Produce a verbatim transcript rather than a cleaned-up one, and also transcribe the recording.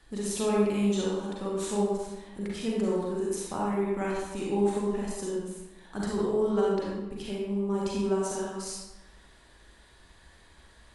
The destroying angel had gone forth and kindled with its fiery breath the awful pestilence, until all London became a mighty lazar house.